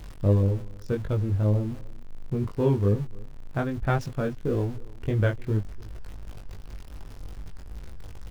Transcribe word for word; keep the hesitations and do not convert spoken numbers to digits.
"Hello," said Cousin Helen, when Clover, having pacified Phil, came back to her